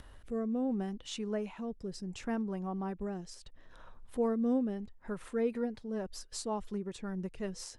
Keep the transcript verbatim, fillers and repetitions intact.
For a moment she lay helpless and trembling on my breast. For a moment her fragrant lips softly returned the kiss.